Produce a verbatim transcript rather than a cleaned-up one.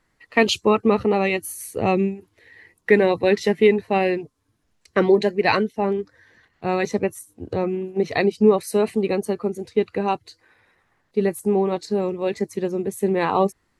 keinen Sport machen, aber jetzt, ähm, genau, wollte ich auf jeden Fall am Montag wieder anfangen. Äh, ich habe jetzt ähm, mich eigentlich nur auf Surfen die ganze Zeit konzentriert gehabt, die letzten Monate und wollte jetzt wieder so ein bisschen mehr aus.